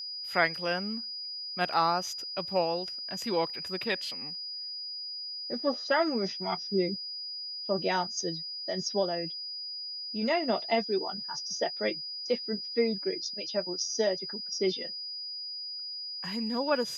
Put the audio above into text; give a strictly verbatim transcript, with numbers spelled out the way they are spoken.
Franklin? Matt asked, appalled, as he walked into the kitchen. It's a sandwich, Matthew, Froggy answered, then swallowed. You know not everyone has to separate different food groups from each other with surgical precision. I know what a